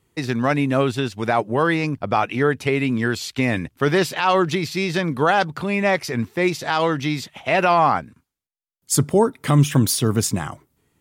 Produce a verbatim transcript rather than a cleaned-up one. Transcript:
and runny noses without worrying about irritating your skin. For this allergy season, grab Kleenex and face allergies head on. Support comes from ServiceNow.